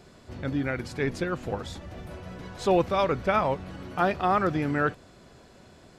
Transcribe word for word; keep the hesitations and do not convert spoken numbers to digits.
and the United States Air Force. So without a doubt, I honor the American